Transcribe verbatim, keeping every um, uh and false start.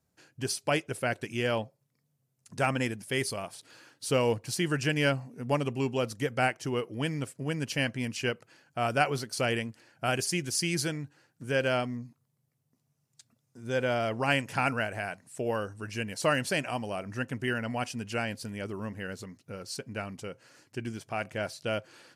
despite the fact that Yale dominated the faceoffs. So to see Virginia, one of the Blue Bloods, get back to it, win the win the championship, uh, that was exciting. Uh, to see the season that um, that uh, Ryan Conrad had for Virginia. Sorry, I'm saying um a lot. I'm drinking beer and I'm watching the Giants in the other room here as I'm uh, sitting down to to do this podcast. Uh,